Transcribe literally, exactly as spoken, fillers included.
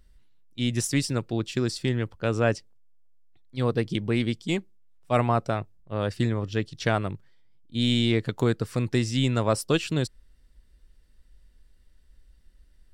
И действительно получилось в фильме показать не вот такие боевики формата э, фильмов с Джеки Чаном и какую-то фэнтезийно-восточную